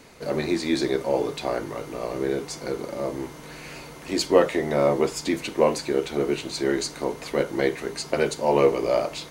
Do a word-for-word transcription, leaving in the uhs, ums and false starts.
I mean, he's using it all the time right now. I mean, it's it, um, he's working uh, with Steve Jablonsky on a television series called Threat Matrix, and it's all over that.